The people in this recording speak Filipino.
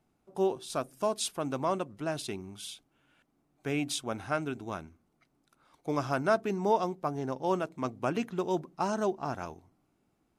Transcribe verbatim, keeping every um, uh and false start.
ko sa Thoughts from the Mount of Blessings, page one hundred one. Kung hahanapin mo ang Panginoon at magbalik loob araw-araw,